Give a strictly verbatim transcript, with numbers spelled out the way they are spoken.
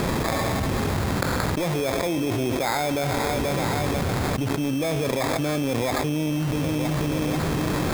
وهي قوله تعالى: بسم الله الرحمن الرحيم